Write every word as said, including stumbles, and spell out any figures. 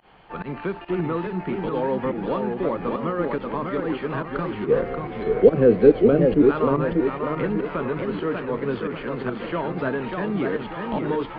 fifty million people, or over one-fourth of America's population, have come here. What has this meant to Allied independent research organizations have shown that in ten years, almost